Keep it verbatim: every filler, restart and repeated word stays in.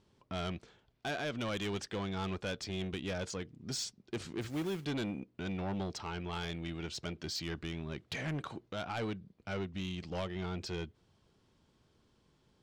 Um, I, I have no idea what's going on with that team, but yeah, it's like this. If if we lived in a, a normal timeline, we would have spent this year being like ten. I would I would be logging on to